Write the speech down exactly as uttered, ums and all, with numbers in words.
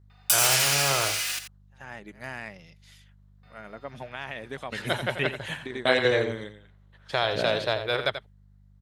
อ่าใช่ดื่มง่ายอ่าแล้วก็เมาง่ายด้วยความเป็นดื่มดื่มเออง่ายอยู่แล้วใช่ใช่ใช่แต่แต่